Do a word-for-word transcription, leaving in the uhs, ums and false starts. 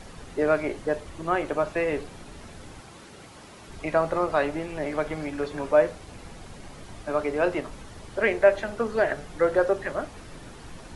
ඒ වගේ දෙයක් තුනා. ඊට පස්සේ ඊට අමතරව සයිබින් ඒ වගේම Windows Mobile ඒ වගේ දේවල් තියෙනවා. ඒතර ඉන්ට්‍රැක්ෂන් ටූල්ස් Android ගත්තොත් එම